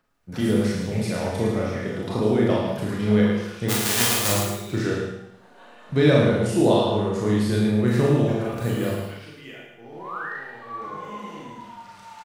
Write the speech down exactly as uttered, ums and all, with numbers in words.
地的什么东西，然后做出来是一个独特的味道，就是因为那个它就是微量元素啊，或者说一些那种微生物跟它不太一样。